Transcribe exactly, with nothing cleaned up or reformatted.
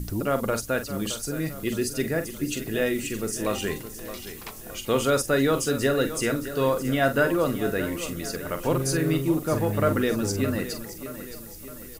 быстро обрастать мышцами и достигать впечатляющего сложения. Что же остается делать тем, кто не одарен выдающимися пропорциями и у кого проблемы с генетикой?